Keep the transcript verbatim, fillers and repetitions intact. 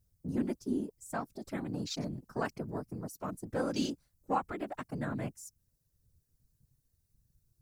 unity, self-determination, collective work and responsibility, cooperative economics,